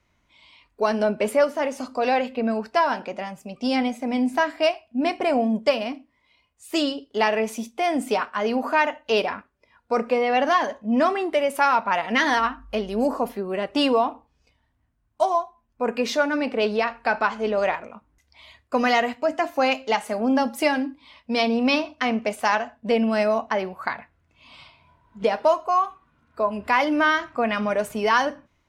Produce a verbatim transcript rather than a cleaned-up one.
Cuando empecé a usar esos colores que me gustaban, que transmitían ese mensaje, me pregunté si la resistencia a dibujar era porque de verdad no me interesaba para nada el dibujo figurativo o porque yo no me creía capaz de lograrlo. Como la respuesta fue la segunda opción, me animé a empezar de nuevo a dibujar. De a poco, con calma, con amorosidad,